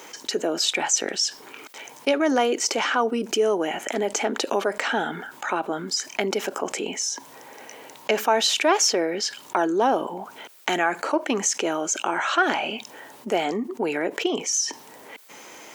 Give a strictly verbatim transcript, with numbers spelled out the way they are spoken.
to those stressors. It relates to how we deal with and attempt to overcome problems and difficulties. If our stressors are low and our coping skills are high, then we are at peace.